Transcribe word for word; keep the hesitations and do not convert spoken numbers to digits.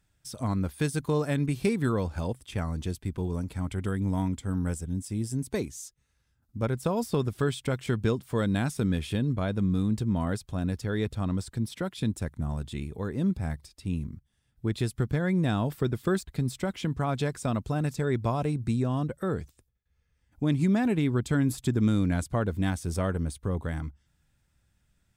on the physical and behavioral health challenges people will encounter during long-term residencies in space. But it's also the first structure built for a NASA mission by the Moon to Mars Planetary Autonomous Construction Technology, or IMPACT team, which is preparing now for the first construction projects on a planetary body beyond Earth. When humanity returns to the Moon as part of NASA's Artemis program,